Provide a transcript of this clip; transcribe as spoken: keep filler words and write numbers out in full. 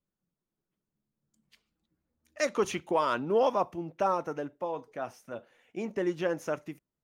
Eccoci qua, nuova puntata del podcast Intelligenza Artificiale